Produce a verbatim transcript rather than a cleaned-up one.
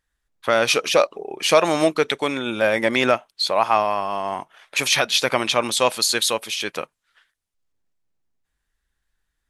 فشرم ممكن تكون جميلة صراحة. ما شفتش حد اشتكى من شرم سواء في الصيف سواء في الشتاء.